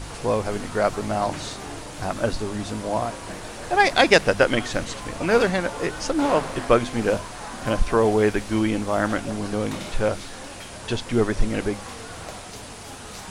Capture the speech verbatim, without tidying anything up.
flow, having to grab the mouse um, as the reason why. And I, I get that. That makes sense to me. On the other hand, it, somehow it bugs me to kind of throw away the G U I environment and windowing to just do everything in a big